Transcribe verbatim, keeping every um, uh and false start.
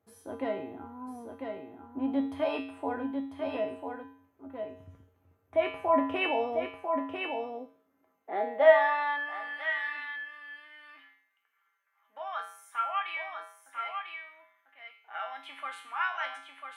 Okay, uh, okay. Need the tape for the, the tape okay. for the okay. Tape for the cable. Tape for the cable. And then and then boss, how are you? Boss, okay. How are you? Okay. I want you for smile. I want you for